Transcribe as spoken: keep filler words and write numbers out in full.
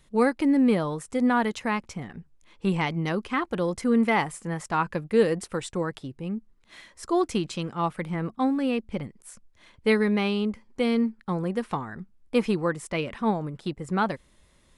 Work in the mills did not attract him. He had no capital to invest in a stock of goods for storekeeping. School teaching offered him only a pittance. There remained, then, only the farm, if he were to stay at home and keep his mother.